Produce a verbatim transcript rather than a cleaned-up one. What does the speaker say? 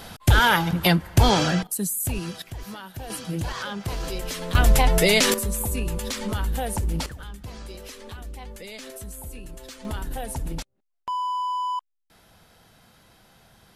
I am on to see my husband. I'm happy. I'm happy to see my husband. I'm happy. I'm happy to see my husband.